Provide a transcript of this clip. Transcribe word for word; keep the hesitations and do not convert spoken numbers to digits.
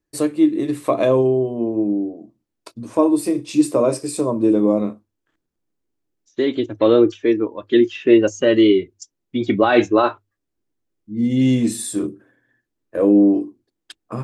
Só que ele fa- é o. Fala do cientista lá, esqueci o nome dele agora. Sei quem tá falando, que fez o- aquele que fez a série Pink Blinders lá. Isso. É o.